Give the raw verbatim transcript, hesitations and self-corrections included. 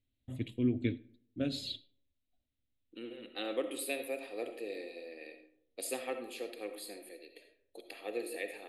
يدخلوا كده بس. مم. انا برضو السنه اللي فاتت حضرت، بس انا حضرت مشروع التخرج السنه اللي فاتت. كنت حاضر ساعتها